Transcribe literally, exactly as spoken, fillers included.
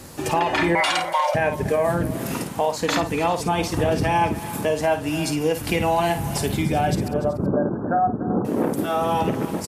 Top here have the guard. Also something else nice it does have, it does have the easy lift kit on it, so two guys can lift up to the bed of the truck. Um,